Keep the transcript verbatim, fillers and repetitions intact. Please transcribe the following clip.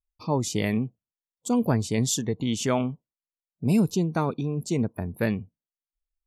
好贤、专管闲事的弟兄，没有尽到应尽的本分，